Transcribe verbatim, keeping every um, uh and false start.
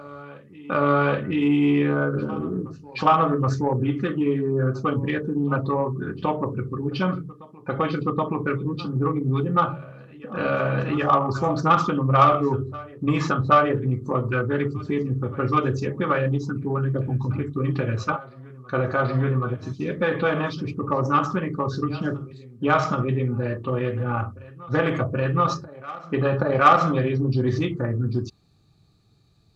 i članovima svoje obitelji, svojim prijateljima to toplo preporučam. Također to toplo preporučam i drugim ljudima. Ja u svom znanstvenom radu nisam savjetnik od velikih firmi koje proizvode cjepiva, ja nisam tu u nekakvom konfliktu interesa kada kažem ljudima da se cijepe. To je nešto što kao znanstvenik, kao stručnjak jasno vidim da je to jedna velika prednost i da je taj razmjer između rizika, između